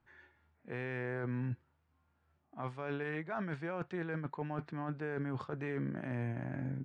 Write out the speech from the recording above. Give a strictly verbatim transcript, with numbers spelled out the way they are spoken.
אבל היא גם מביאה אותי למקומות מאוד מיוחדים,